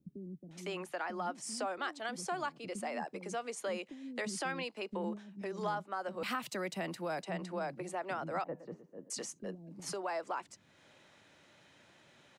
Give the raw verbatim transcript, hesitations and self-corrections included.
things that I love so much. And I'm so lucky to say that, because obviously there are so many people who love motherhood, have to return to work, turn to work because they have no other option. It's just, it's just, it's a way of life.